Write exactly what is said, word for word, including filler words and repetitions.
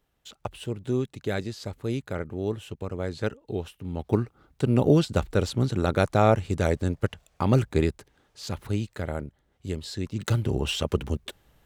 افسردہ تکیاز صفٲیی کرن وول سپروایزر اوس نہٕ مۄکُل تہٕ نہ اوس دفترس منٛز لگاتار ہدایتن پیٹھ عمل کٔرتھ صفٲیی کران ییٚمہ سۭتۍ یہ گندٕ اوس سپدمت۔